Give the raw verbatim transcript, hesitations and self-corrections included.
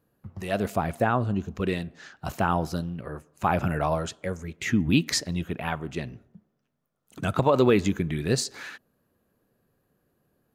The other five thousand, you could put in one thousand dollars or five hundred dollars every two weeks, and you could average in. Now, a couple other ways you can do this.